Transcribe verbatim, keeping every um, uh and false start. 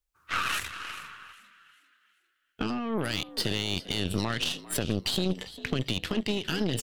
Alright, today is March seventeenth, twenty twenty. On this